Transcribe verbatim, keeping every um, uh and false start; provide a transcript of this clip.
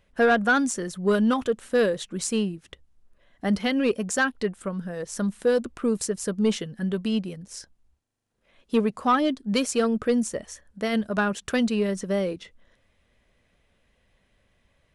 Her advances were not at first received, and Henry exacted from her some further proofs of submission and obedience. He required this young princess, then about twenty years of age,